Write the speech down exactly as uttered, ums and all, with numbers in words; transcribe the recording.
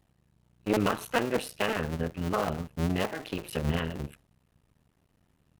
You must understand that love never keeps a man